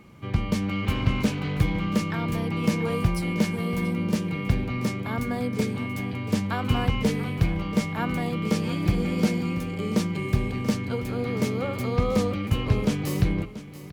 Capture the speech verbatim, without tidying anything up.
I may be way too clean. I may be, I might be, I may be. Oh, oh, oh, oh.